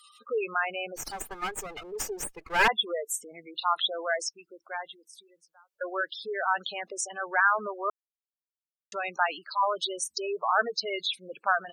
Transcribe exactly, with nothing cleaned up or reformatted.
My name is Tesla Munson, and this is The Graduates, the interview talk show where I speak with graduate students about their work here on campus and around the world. I'm joined by ecologist Dave Armitage from the Department